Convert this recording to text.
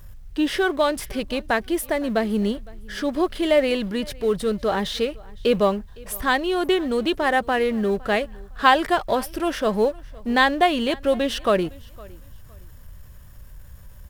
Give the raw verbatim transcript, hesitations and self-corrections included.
কিশোরগঞ্জ থেকে পাকিস্তানি বাহিনী Shubhkhila rail bridge পর্যন্ত আসে এবং স্থানীয়দের নদী পারাপারের নৌকায় হালকা অস্ত্র সহ নান্দাইলে প্রবেশ করে।